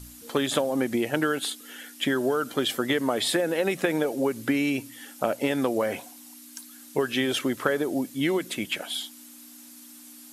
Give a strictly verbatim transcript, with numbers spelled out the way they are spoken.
Please don't let me be a hindrance to your word. Please forgive my sin, anything that would be uh, in the way. Lord Jesus, we pray that you would teach us.